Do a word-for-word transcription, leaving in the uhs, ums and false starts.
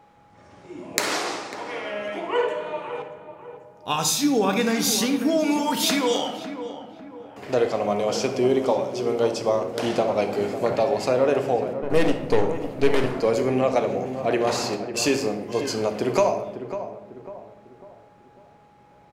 足を上げない新フォームを披露。誰かの真似をしてというよりかは自分が一番いい球がいくバッターが抑えられるフォーム、メリットデメリットは自分の中でもありますし、シーズンどっちになってるかは